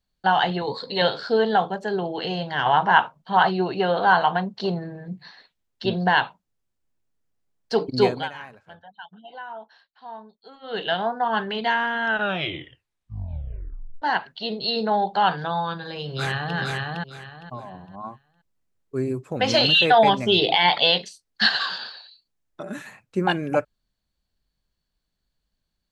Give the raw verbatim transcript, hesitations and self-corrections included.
เราอายุเยอะขึ้นเราก็จะรู้เองอะว่าแบบพออายุเยอะอะแล้วมันกินกินแบบจกินเยุอะๆอะไม่ได้เหรอครับมันจะทำให้เราท้องอืดแล้วเรานอนไม่ได้แบบกินอีโนก่อนนอนอะไรอย่างเงี้ยอ๋ออุ้ยผมไม่ยังไม่เคยใช่อีโนสิ เป็นอย่างนี้ Air X ที่มันลด